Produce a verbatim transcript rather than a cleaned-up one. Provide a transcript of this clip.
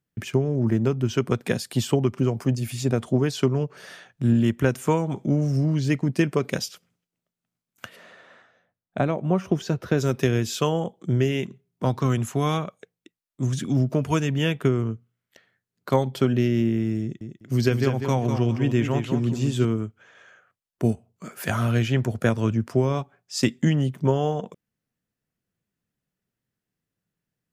ou les notes de ce podcast, qui sont de plus en plus difficiles à trouver selon les plateformes où vous écoutez le podcast. Alors, moi, je trouve ça très intéressant, mais encore une fois, vous, vous comprenez bien que quand les... vous avez, vous avez encore, encore aujourd'hui des gens, des gens qui, qui vous disent euh, bon, faire un régime pour perdre du poids, c'est uniquement